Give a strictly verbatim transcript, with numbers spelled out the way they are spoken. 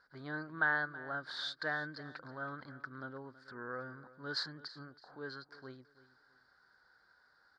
The young man, left standing alone in the middle of the room, listened inquisitively.